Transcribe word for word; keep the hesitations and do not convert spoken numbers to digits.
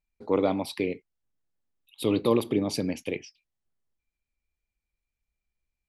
recordamos que, sobre todo los primeros semestres,